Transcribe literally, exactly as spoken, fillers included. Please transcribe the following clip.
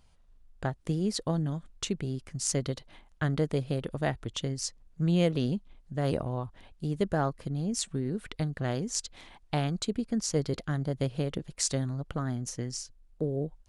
but these are not to be considered under the head of apertures. Merely they are either balconies, roofed and glazed, and to be considered under the head of external appliances, or